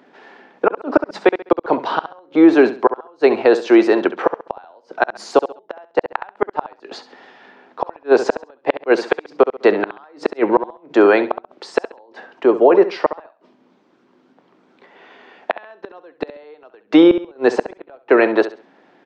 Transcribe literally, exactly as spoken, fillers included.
It also claims Facebook compiled users' browsing histories into profiles and sold that to advertisers. According to the settlement papers, Facebook denies any wrongdoing, but settled to avoid a trial. And another day, another deal in the semiconductor industry.